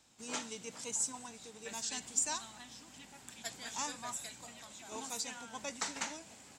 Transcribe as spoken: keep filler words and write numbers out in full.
Oui, les dépressions, les, les machins, tout ça. Un jour, je l'ai pas pris. Ah, parce qu'elle comprend pas. Je comprends pas du tout l'hébreu.